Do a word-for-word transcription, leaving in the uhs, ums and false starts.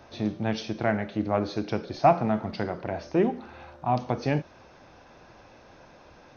Najčešće traju nekih dvadeset četiri sata, nakon čega prestaju, a pacijent